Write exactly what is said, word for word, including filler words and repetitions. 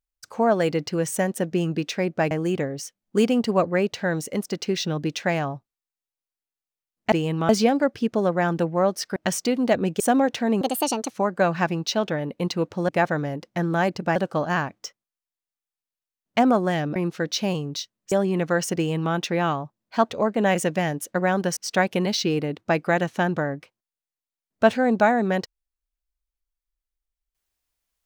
correlated to a sense of being betrayed by leaders, leading to what Ray terms institutional betrayal. As younger people around the world scream, a student at McGill, some are turning the decision to forego having children into a political government and lied to political act. Emma Lim, Scream for Change, Yale University in Montreal, helped organize events around the strike initiated by Greta Thunberg. But her environmental